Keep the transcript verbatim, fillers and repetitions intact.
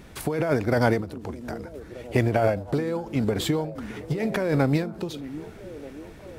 fuera del gran área metropolitana. Generará empleo, inversión y encadenamientos